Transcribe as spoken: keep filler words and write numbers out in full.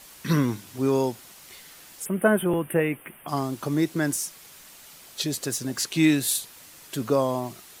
we will sometimes we will take on commitments just as an excuse to go